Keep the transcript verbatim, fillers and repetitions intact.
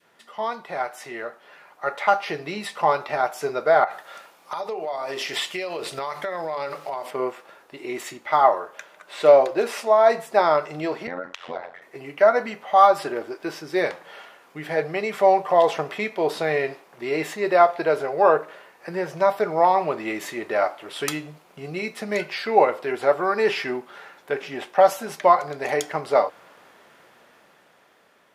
Contats here are touching these contats in the back. Otherwise, your scale is not going to run off of the A C power. So this slides down and you'll hear it click. And you've got to be positive that this is in. We've had many phone calls from people saying the A C adapter doesn't work and there's nothing wrong with the A C adapter. So you, you need to make sure if there's ever an issue that you just press this button and the head comes out.